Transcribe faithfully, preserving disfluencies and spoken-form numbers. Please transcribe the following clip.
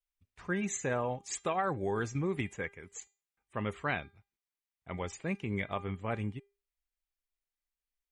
pre-sale Star Wars movie tickets from a friend and was thinking of inviting you.